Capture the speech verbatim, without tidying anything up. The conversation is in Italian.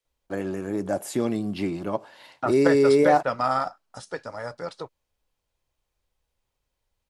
le redazioni in giro Aspetta, e aspetta, ma aspetta, ma hai aperto